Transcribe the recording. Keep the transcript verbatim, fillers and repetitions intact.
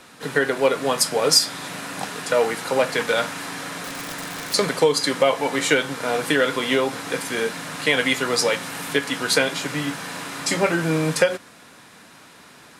compared to what it once was. You can tell we've collected uh, something close to about what we should. Uh, the theoretical yield, if the can of ether was like fifty percent, should be two hundred ten